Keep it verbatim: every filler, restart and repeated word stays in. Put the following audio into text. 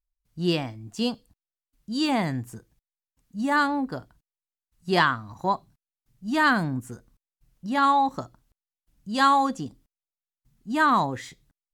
眼睛、燕子、秧歌、养活、样子、吆喝、妖精、钥匙、